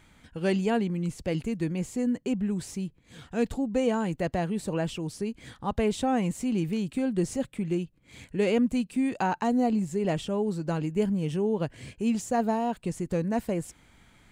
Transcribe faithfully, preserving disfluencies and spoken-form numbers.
reliant les municipalités de Messine et Bloussy. Un trou béant est apparu sur la chaussée, empêchant ainsi les véhicules de circuler. Le M T Q a analysé la chose dans les derniers jours et il s'avère que c'est un affaissement